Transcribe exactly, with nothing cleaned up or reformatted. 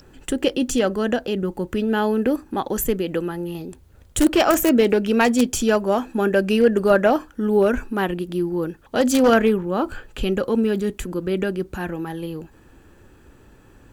Tuke itiyo godo e duoko piny mahundu ma osebedo mang'eny. Tuke osebedo gima ji tiyogo mondo giyud godo luor margi giwuon. Ojiwo riwruok kendo omiyo jotugo bedo gi paro maliw.